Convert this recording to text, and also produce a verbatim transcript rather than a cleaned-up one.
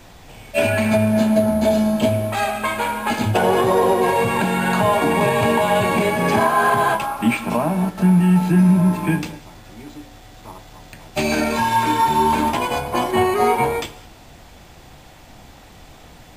Die Straßen, die sind ge...